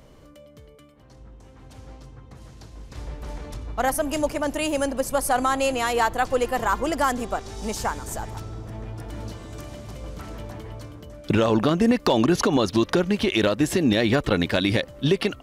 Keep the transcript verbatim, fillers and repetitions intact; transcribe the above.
और असम के मुख्यमंत्री हेमंत बिस्वा शर्मा ने न्याय यात्रा को लेकर राहुल गांधी पर निशाना साधा। राहुल गांधी ने कांग्रेस को मजबूत करने के इरादे से न्याय यात्रा निकाली है, लेकिन